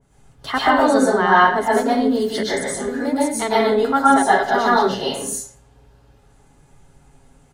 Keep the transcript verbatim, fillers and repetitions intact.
Capitalism Lab has many new features, improvements, and a new concept of challenge games.